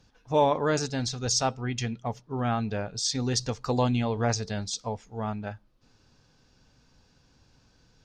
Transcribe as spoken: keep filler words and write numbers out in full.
For residents of the sub-region of Rwanda, see List of colonial residents of Rwanda.